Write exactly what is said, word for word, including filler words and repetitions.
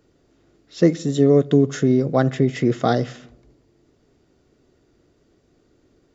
six Zero two three one three three five